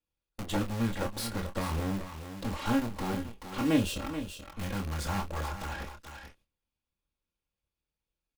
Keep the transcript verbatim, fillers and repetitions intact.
جب میں رقص کرتا ہوں تو ہر کوئی ہمیشہ میرا مذاق اڑاتا ہے.